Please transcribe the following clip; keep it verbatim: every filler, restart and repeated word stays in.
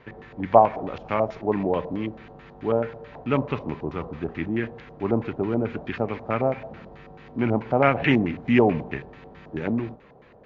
لبعض الأشخاص والمواطنين، ولم تصمت وزارة الداخلية ولم تتوانى في اتخاذ القرار، منهم قرار حيني في يومه، لأنه